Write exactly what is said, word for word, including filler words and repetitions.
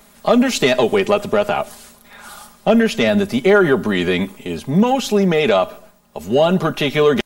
Understand, oh wait, let the breath out. Understand that the air you're breathing is mostly made up of one particular gas.